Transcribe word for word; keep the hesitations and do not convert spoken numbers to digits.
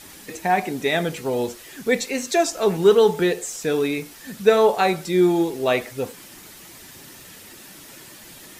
attack and damage rolls, which is just a little bit silly, though I do like the